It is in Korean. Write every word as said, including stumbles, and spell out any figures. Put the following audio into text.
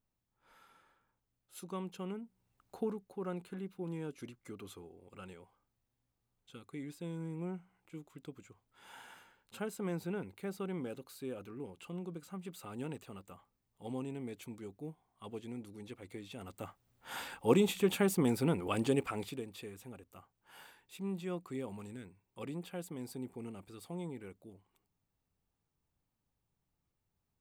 수감처는 코르코란 캘리포니아 주립교도소라네요. 자, 그의 일생을 쭉 훑어보죠. 찰스 맨슨은 캐서린 매덕스의 아들로 천구백삼십사 년에 태어났다. 어머니는 매춘부였고 아버지는 누구인지 밝혀지지 않았다. 어린 시절 찰스 맨슨은 완전히 방치된 채 생활했다. 심지어 그의 어머니는 어린 찰스 맨슨이 보는 앞에서 성행위를 했고